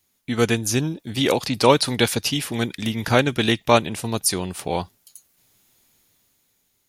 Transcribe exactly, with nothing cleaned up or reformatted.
Über den Sinn wie auch die Deutung der Vertiefungen liegen keine belegbaren Informationen vor.